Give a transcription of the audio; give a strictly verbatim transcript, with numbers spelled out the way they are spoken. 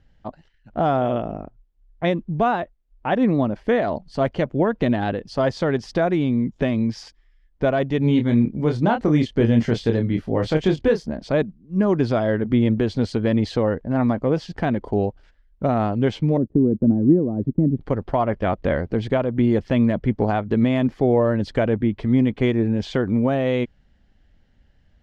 Uh, and but I didn't want to fail, so I kept working at it. So I started studying things that I didn't even, was not the least bit interested in before, such as business. I had no desire to be in business of any sort. And then I'm like, well, this is kind of cool. Uh, there's more to it than I realized. You can't just put a product out there. There's got to be a thing that people have demand for, and it's got to be communicated in a certain way.